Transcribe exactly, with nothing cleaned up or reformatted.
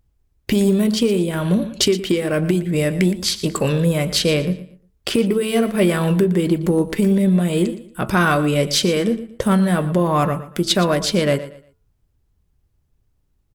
Pii ma tye i yamo tye pyerabic wiye abic i kom mia acel ki dwiro pa yamo bedo i bor piny me mail apar wiye acel tonne aboro pi cawa acel